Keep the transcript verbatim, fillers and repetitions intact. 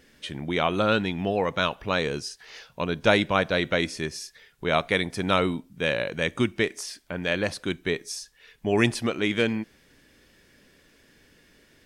We are learning more about players on a day-by-day basis. We are getting to know their their good bits and their less good bits more intimately than